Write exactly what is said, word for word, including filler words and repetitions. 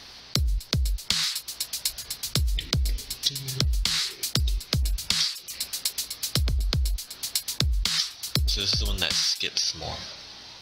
So this is the one that skips more.